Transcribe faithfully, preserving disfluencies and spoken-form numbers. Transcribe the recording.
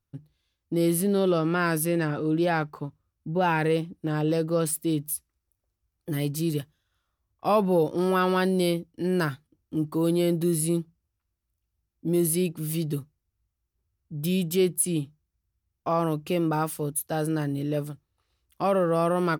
n'ezinụlọ Maazị na Oriakụ Buhari na Lagos steeti, Naịjirịa. Ọ bụ nwa nwanne nna nke onye nduzi music video D J T ọrụ kemgbe afọ two thousand eleven. Ọ rụrụ ọrụ maka